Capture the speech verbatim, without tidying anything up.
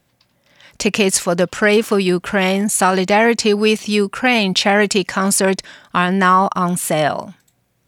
Tickets for the Pray for Ukraine Solidarity with Ukraine charity concert are now on sale.